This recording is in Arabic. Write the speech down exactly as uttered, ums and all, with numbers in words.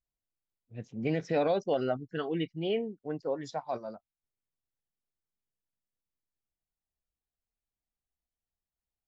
هتديني اختيارات ولا ممكن اقول اتنين وانت قول لي صح ولا لا؟